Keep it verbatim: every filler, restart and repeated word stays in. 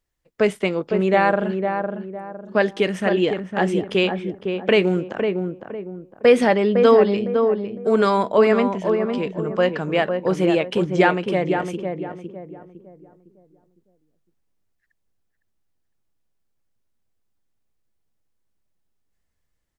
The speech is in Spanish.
Pues tengo que mirar cualquier salida. Así que pregunta, pesar el doble, uno obviamente es algo que uno puede cambiar, o sería que ya me quedaría así.